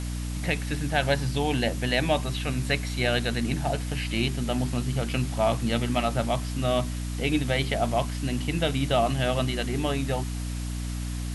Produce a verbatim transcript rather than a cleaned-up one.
Die Texte sind teilweise so belämmert, dass schon ein Sechsjähriger den Inhalt versteht, und da muss man sich halt schon fragen, ja, will man als Erwachsener irgendwelche erwachsenen Kinderlieder anhören, die dann immer wieder